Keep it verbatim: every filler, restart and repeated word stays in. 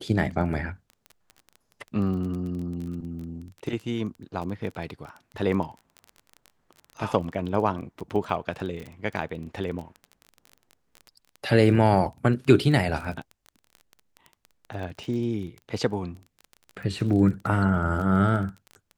ที่ไหนบ้างไหมครับอืมที่ที่เราไม่เคยไปดีกว่าทะเลหมอกผสมกันระหว่างภูภูเขากับทะเลก็กลายเป็นทะเลหมอกทะเลหมอกมันอยู่ที่ไหนเหรอครับเอ่อที่เพชรบูรณ์เพชรบูรณ์อ่า